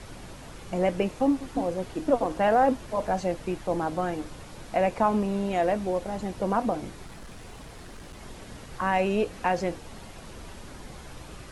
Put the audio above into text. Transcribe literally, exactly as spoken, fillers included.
Ela é bem famosa aqui. Pronto, ela é boa pra gente tomar banho. Ela é calminha, ela é boa pra gente tomar banho. Aí a gente